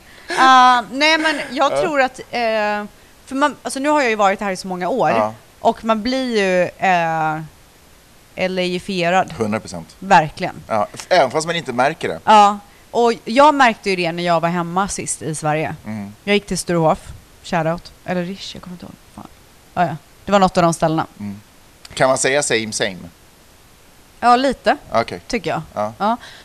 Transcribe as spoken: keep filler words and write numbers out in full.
Uh, nej, men jag tror att... Uh, för man, alltså nu har jag ju varit här i så många år. Ja. Och man blir ju... Uh, L A-ifierad. hundra procent. Verkligen. Ja, även fast man inte märker det. Ja, och jag märkte ju det när jag var hemma sist i Sverige. Mm. Jag gick till Sturehof, shoutout. Eller Rish, jag kommer inte ihåg. Fan. Ja, ja. Det var något av de ställena. Mm. Kan man säga same same? Ja, lite. Okay. Tycker jag. Ja. Ja.